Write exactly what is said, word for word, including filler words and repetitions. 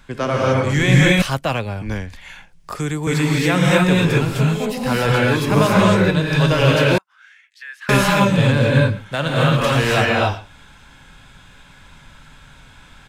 따라가요. 유행을 다 따라가요. 네. 그리고 이제 이 학년 때부터 조금씩 달라져요. 삼 학년 때는 더 달라지고 이제 사 학년 때는 나는 너랑 달라.